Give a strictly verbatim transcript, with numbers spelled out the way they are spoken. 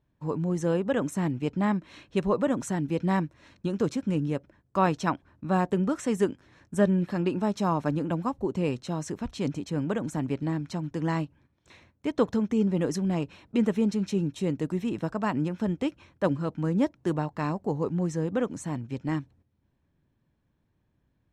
Hội môi giới bất động sản Việt Nam, Hiệp hội Bất động sản Việt Nam, những tổ chức nghề nghiệp coi trọng và từng bước xây dựng, dần khẳng định vai trò và những đóng góp cụ thể cho sự phát triển thị trường bất động sản Việt Nam trong tương lai. Tiếp tục thông tin về nội dung này, biên tập viên chương trình chuyển tới quý vị và các bạn những phân tích tổng hợp mới nhất từ báo cáo của Hội môi giới bất động sản Việt Nam.